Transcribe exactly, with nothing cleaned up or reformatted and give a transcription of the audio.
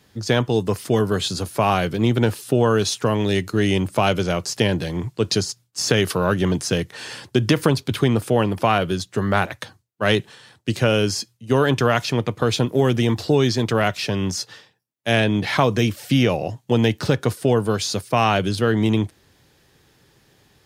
example of the four versus a five, and even if four is strongly agree and five is outstanding, let's just say for argument's sake, the difference between the four and the five is dramatic, right? Because your interaction with the person or the employee's interactions and how they feel when they click a four versus a five is very meaningful